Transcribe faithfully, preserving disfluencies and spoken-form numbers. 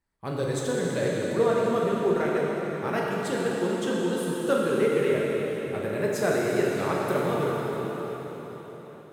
அந்த ரெஸ்டாரண்ட்ல எவ்ளோ அதிகமா பில் போடுறாங்க, ஆனா கிச்சன்ல கொஞ்சம் கூட சுத்தம்ங்கறதே கிடையாது. அத நினைச்சாலே எனக்கு ஆத்திரமா வருது.